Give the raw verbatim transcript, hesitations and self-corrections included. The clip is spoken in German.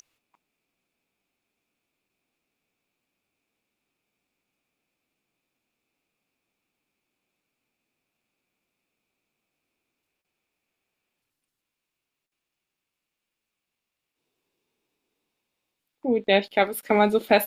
Gut, ja, ich glaube, das kann man so festhalten.